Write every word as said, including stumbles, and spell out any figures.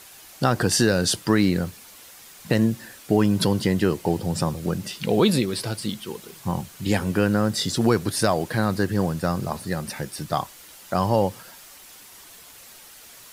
那可是呢 Spree 呢跟波音中间就有沟通上的问题。我一直以为是他自己做的。哦，两个呢其实我也不知道，我看到这篇文章老实讲才知道。然后